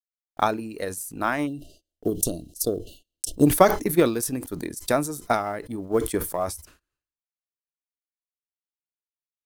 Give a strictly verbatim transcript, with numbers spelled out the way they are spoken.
early as nine or ten. So in fact, if you're listening to this, chances are you watch your fast